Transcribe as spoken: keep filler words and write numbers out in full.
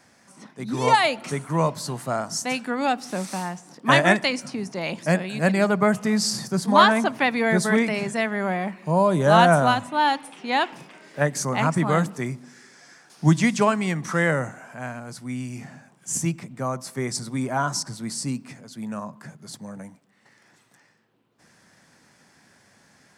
They grew Yikes. Up, they grew up so fast. They grew up so fast. My and, birthday's Tuesday. So and, you any can, other birthdays this morning? Lots of February birthdays week? Everywhere. Oh, yeah. Lots, lots, lots. Yep. Excellent. Excellent. Happy birthday. Would you join me in prayer uh, as we seek God's face, as we ask, as we seek, as we knock this morning?